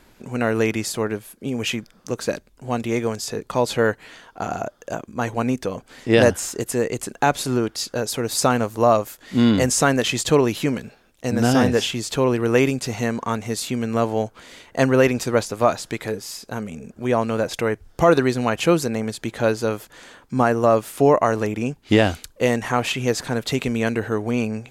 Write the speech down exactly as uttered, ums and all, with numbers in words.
when Our Lady sort of, you know, when she looks at Juan Diego and sa- calls her uh, uh, my Juanito, yeah. that's it's a it's an absolute uh, sort of sign of love mm. and sign that she's totally human. And the nice. sign that she's totally relating to him on his human level and relating to the rest of us because, I mean, we all know that story. Part of the reason why I chose the name is because of my love for Our Lady. Yeah. And how she has kind of taken me under her wing